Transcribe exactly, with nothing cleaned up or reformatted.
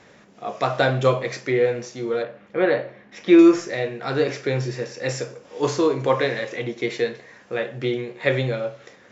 uh, part-time job experience, you like I mean like skills and other experiences as as also important as education, like being having a